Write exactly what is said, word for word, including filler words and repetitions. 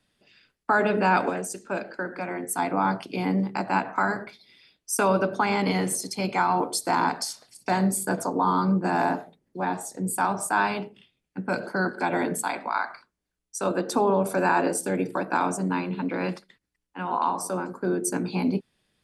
Part of that was to put curb gutter and sidewalk in at that park. So the plan is to take out that fence that's along the west and south side and put curb gutter and sidewalk. So the total for that is thirty-four thousand nine hundred, and it will also include some handy